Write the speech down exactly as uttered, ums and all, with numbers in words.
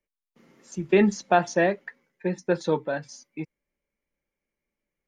Si tens pa sec, fes-te sopes, i si no,